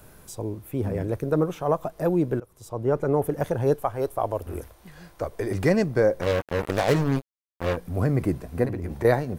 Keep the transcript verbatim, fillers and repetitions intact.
حصل فيها يعني، لكن ده ملوش علاقه قوي بالاقتصاديات لانه في الاخر هيدفع هيدفع برضه يعني. طب الجانب العلمي مهم جدا، الجانب الابداعي